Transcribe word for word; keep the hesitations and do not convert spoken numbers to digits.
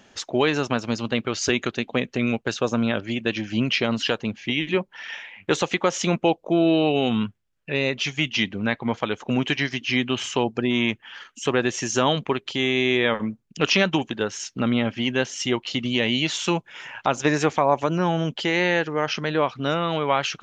as coisas, mas ao mesmo tempo eu sei que eu tenho, tenho pessoas na minha vida de vinte anos que já têm filho. Eu só fico assim um pouco é, dividido, né? Como eu falei, eu fico muito dividido sobre, sobre a decisão, porque eu tinha dúvidas na minha vida se eu queria isso. Às vezes eu falava, não, não quero, eu acho melhor não, eu acho que